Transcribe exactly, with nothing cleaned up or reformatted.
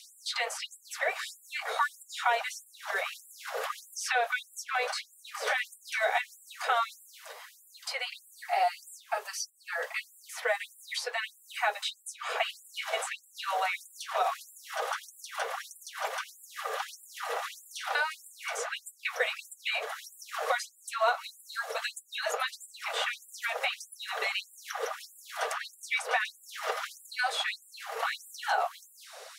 distance, it's very hard to try to separate. So if I'm going to thread here, I come to the edge of the center and thread it here, so then you have a chance to height and feel layer twelve. Okay, so that's a pretty good thing. Of course, it's a lot more work, but it's not as much as you can show thread banks in the video. Trace back, I'll show you my flow.